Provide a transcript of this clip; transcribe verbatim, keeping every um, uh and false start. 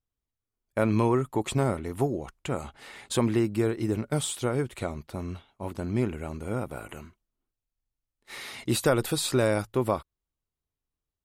En mörk och knölig vårta som ligger i den östra utkanten av den myllrande övärlden. Istället för slät och vacker